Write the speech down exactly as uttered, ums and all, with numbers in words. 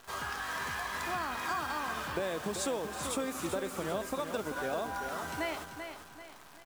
네, 도쇼 초이스 이달의 소녀 소감 들어볼게요. 네, 네.